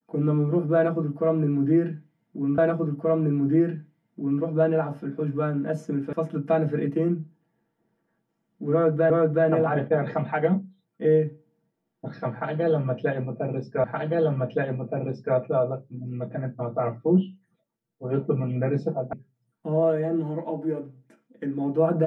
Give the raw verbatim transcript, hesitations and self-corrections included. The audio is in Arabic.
كنا بنروح بقى ناخد الكرة من المدير ونبقى ناخد الكرة من المدير ونروح بقى نلعب في الحوش بقى، نقسم الفصل بتاعنا فرقتين ونقعد بقى نقعد بقى نلعب. عارف ارخم حاجة؟ ايه؟ ارخم حاجة لما تلاقي مدرس كده حاجة لما تلاقي مدرس كده طلع لك من مكان انت ما تعرفوش ويطلب من المدرس. اه يا نهار ابيض، الموضوع ده